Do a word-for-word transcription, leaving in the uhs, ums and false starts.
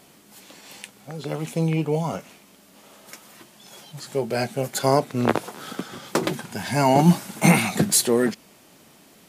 That's everything you'd want. Let's go back up top and look at the helm. Good storage.